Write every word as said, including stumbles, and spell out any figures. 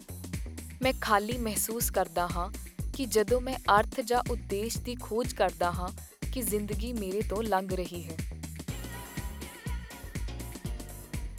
ਮੈਂ ਖਾਲੀ ਮਹਿਸੂਸ ਕਰਦਾ ਹਾਂ ਕੀ ਜਦੋਂ ਮੈਂ ਅਰਥ ਜਾਂ ਉਦੇਸ਼ ਦੀ ਖੋਜ ਕਰਦਾ ਹਾਂ ਕੀ ਜ਼ਿੰਦਗੀ ਮੇਰੇ ਤੋਂ ਲੰਘ ਰਹੀ ਹੈ।